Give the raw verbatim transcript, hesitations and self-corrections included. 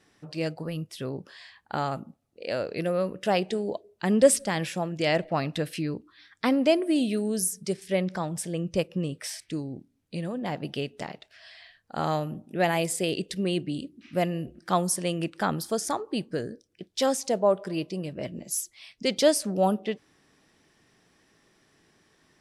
they are going through, um, uh, you know, try to understand from their point of view. And then we use different counseling techniques to, you know, navigate that. Um, when I say it may be, when counseling it comes, for some people, it's just about creating awareness. They just wanted